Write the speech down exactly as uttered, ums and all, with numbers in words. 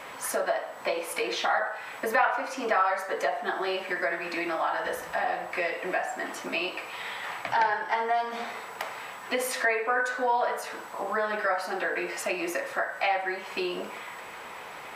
so that they stay sharp. It's about fifteen dollars, but definitely if you're going to be doing a lot of this, a good investment to make. Um, and then this scraper tool, it's really gross and dirty because I use it for everything.